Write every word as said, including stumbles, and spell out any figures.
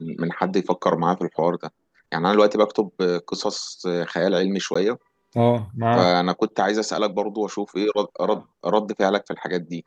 من حد يفكر معاه في الحوار ده. يعني انا دلوقتي بكتب قصص خيال علمي شويه. اه، معاك. فانا كنت عايز اسالك برضو واشوف ايه رد, رد, رد فعلك في الحاجات دي.